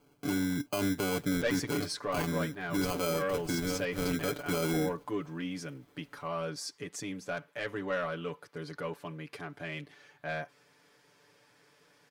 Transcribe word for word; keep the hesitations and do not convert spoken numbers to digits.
basically describe right now is the world's safety net, and for good reason, because it seems that everywhere I look there's a GoFundMe campaign. Uh,